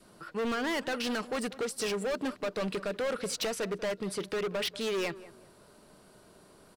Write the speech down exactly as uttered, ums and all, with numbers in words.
В Маманае также находят кости животных, потомки которых и сейчас обитают на территории Башкирии.